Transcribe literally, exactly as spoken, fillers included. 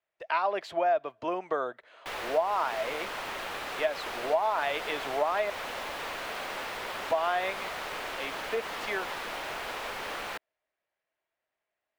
Alex Webb of Bloomberg. Why, yes, why is Ryan buying a fifth-tier